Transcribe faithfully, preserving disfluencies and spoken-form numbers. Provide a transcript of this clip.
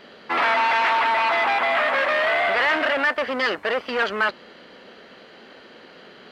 Gran remate final, precios más...